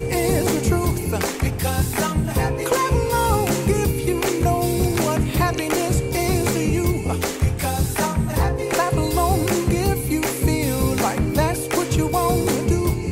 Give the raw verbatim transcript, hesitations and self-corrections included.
is the truth, because I'm happy. Clap along if you know what happiness is to you, because I'm happy. Clap along if you feel like that's what you want to do.